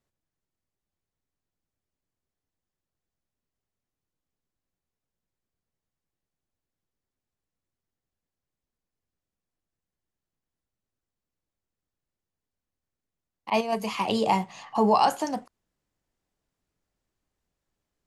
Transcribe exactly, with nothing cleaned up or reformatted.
ايوه دي حقيقة. هو اصلا